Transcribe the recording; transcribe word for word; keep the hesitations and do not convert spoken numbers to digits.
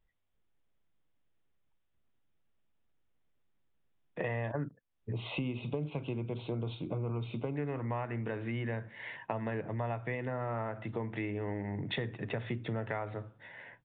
Eh, an- sì, si pensa che le persone, lo, sti- allora, lo stipendio normale in Brasile a, mal- a malapena ti compri un, cioè ti ti affitti una casa.